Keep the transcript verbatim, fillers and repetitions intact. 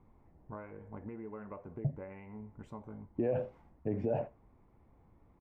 Right, like maybe learn about the Big Bang or something. Yeah, exactly.